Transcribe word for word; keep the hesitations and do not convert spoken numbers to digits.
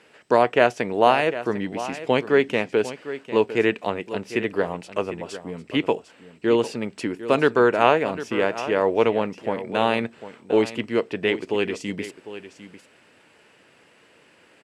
Broadcasting live Broadcasting from U B C's Point Grey campus, Point located on the unceded grounds of the Musqueam people. You're listening to Thunderbird Eye on C I T R one oh one point nine. Always keep you up to date with the latest U B C.